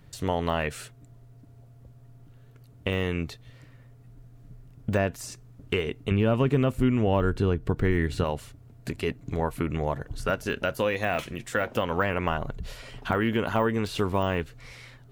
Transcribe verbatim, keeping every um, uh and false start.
small knife. And that's it. And you have like enough food and water to like prepare yourself to get more food and water. So that's it. That's all you have. And you're trapped on a random island. How are you gonna how are you gonna survive